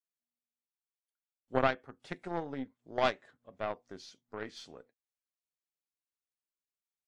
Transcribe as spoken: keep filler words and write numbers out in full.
What I particularly like about this bracelet